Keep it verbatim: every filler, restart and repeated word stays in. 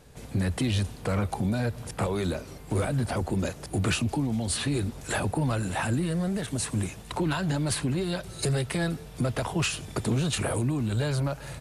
نتيجة تراكمات طويلة وعدة حكومات، وباش نكونوا منصفين الحكومة الحالية ما عندهاش مسؤولية، تكون عندها مسؤولية إذا كان ما تاخذش ما توجدش الحلول اللازمة